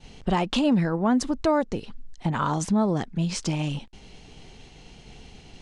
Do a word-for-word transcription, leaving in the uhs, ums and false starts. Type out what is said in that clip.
But I came here once with Dorothy, and Ozma let me stay.